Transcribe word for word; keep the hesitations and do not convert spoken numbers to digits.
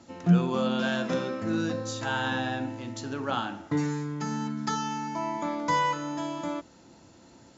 We'll have a good time into the run.